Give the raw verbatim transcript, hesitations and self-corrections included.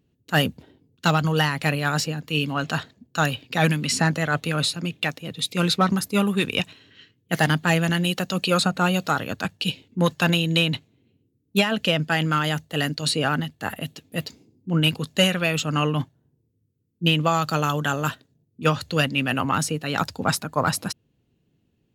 tai tavannut lääkäriä asian tiimoilta tai käynyt missään terapioissa, mikä tietysti olisi varmasti ollut hyviä. Ja tänä päivänä niitä toki osataan jo tarjotakin, mutta niin, niin jälkeenpäin mä ajattelen tosiaan, että, että, että mun niin kuin terveys on ollut niin vaakalaudalla johtuen nimenomaan siitä jatkuvasta kovasta